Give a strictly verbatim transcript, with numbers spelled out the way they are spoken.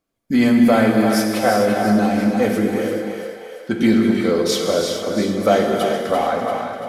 The invaders carried the name everywhere. The beautiful girls spoke of the invaders with pride.